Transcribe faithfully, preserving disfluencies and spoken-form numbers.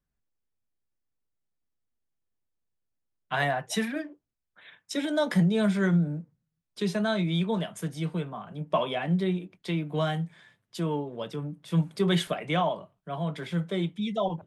哎呀，其实其实那肯定是，嗯就相当于一共两次机会嘛。你保研这一这一关就我就就就被甩掉了，然后只是被逼到。